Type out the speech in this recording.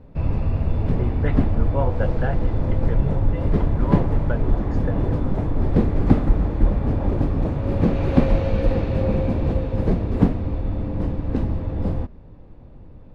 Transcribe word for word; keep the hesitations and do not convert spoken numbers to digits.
Les mecs de bord d'attaque étaient montés dehors des panneaux extérieurs.